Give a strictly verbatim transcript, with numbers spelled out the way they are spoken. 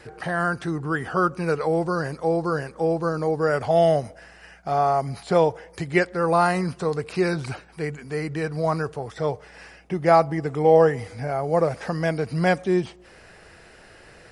The parent who'd rehearsing it over and over and over and over at home. Um, so to get their lines, so the kids, they they did wonderful. So to God be the glory. Uh, what a tremendous message.